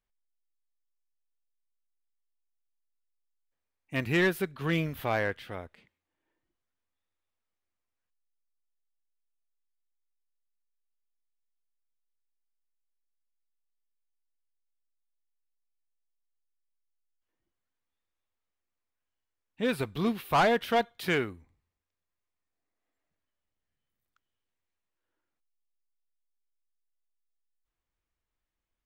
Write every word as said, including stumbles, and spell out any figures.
And here's a green fire truck. Here's a blue fire truck too.